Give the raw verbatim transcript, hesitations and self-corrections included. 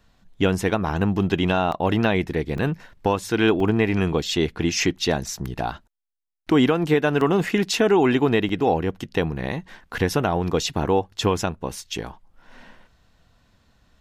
연세가 많은 분들이나 어린아이들에게는 버스를 오르내리는 것이 그리 쉽지 않습니다. 또 이런 계단으로는 휠체어를 올리고 내리기도 어렵기 때문에 그래서 나온 것이 바로 저상버스죠.